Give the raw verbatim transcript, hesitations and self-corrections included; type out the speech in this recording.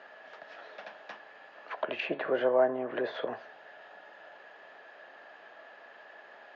включить выживание в лесу